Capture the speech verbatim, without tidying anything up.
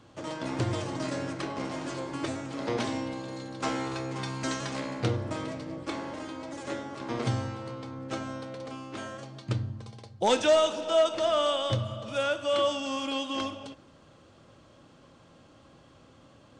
Ocakta kahve kavrulur,